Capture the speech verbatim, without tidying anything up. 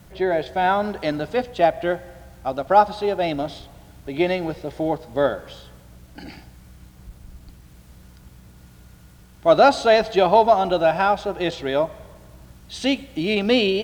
As found in the fifth chapter of the prophecy of Amos, beginning with the fourth verse. For thus saith Jehovah unto the house of Israel, Seek ye me